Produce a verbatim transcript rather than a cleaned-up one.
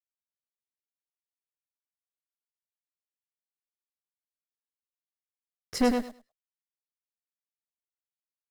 Tüh.